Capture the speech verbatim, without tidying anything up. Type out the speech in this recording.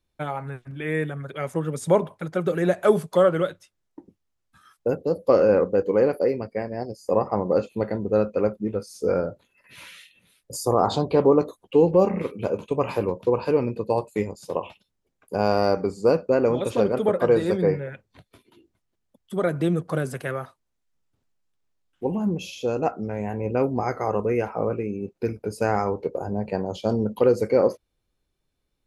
عن الايه لما تبقى في بس برضه تلات آلاف ده قليله قوي في القاهره دلوقتي. تلات آلاف ق- بقت قليلة في أي مكان يعني الصراحة، ما بقاش في مكان ب تلات آلاف دي. بس آه، الصراحة عشان كده بقول لك أكتوبر، لا أكتوبر حلوة، أكتوبر حلوة إن أنت تقعد فيها الصراحة. آه بالذات بقى لو هو أنت اصلا شغال في اكتوبر القرية قد ايه الذكية. من اكتوبر قد ايه من القريه الذكيه بقى؟ والله مش، لا ما يعني لو معاك عربية حوالي تلت ساعة وتبقى هناك يعني، عشان القرية الذكية أصلا